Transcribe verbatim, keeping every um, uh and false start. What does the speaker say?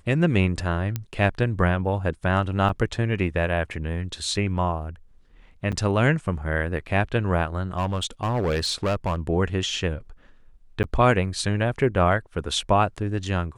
In the meantime, Captain Bramble had found an opportunity that afternoon to see Maud, and to learn from her that Captain Rattlin almost always slept on board his ship, departing soon after dark for the spot through the jungle.